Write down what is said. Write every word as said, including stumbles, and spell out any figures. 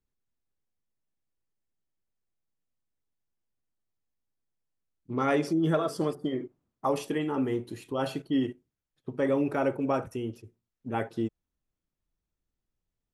Mas em relação assim aos treinamentos, tu acha que se tu pegar um cara com batente daqui